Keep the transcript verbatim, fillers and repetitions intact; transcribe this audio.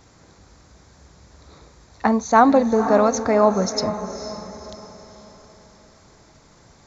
ансамбль белгородской области